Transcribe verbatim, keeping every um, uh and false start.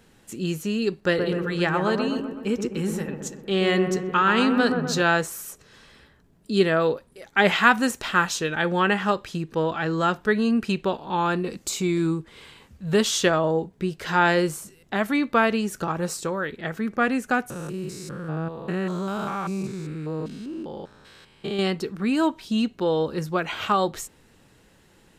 easy, but, but in, in reality, reality it, it isn't. And, and I'm, I'm just, you know, I have this passion. I want to help people. I love bringing people on to the show because everybody's got a story. Everybody's got and real people is what helps